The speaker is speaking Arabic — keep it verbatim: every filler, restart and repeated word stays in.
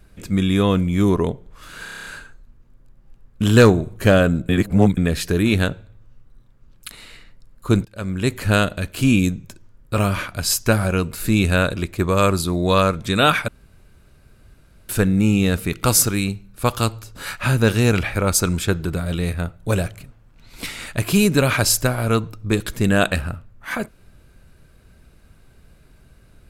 مليون يورو لو كان ممكن أشتريها كنت أملكها أكيد راح أستعرض فيها لكبار زوار جناح فنية في قصري فقط، هذا غير الحراسة المشددة عليها، ولكن أكيد راح أستعرض باقتنائها حتى